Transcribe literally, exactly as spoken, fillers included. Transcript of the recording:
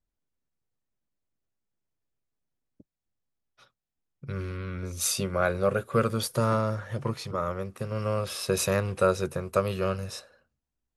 Mm, si mal no recuerdo, está aproximadamente en unos sesenta setenta millones.